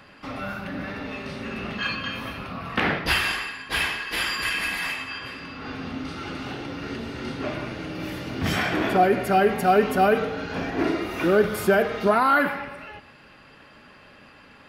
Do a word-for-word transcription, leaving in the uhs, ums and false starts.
Tight, tight, tight, tight. Good, set, drive.